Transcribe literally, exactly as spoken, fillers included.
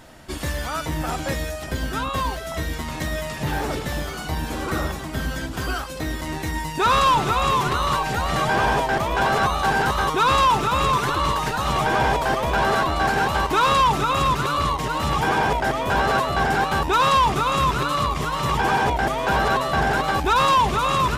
Stop it! No! No! No! No! No! No! No! No! No!